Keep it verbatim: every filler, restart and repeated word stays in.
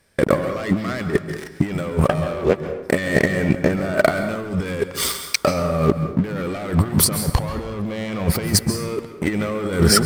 that are like-minded, you know, uh, and and, and I, I know that uh, there are a lot of groups I'm a part of, man, on Facebook, you know, that is